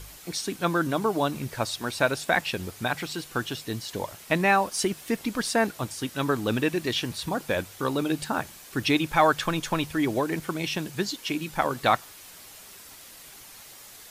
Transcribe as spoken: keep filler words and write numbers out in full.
Sleep Number number one in customer satisfaction with mattresses purchased in-store. And now, save fifty percent on Sleep Number limited edition smart bed for a limited time. For J D Power twenty twenty-three award information, visit j d power dot com.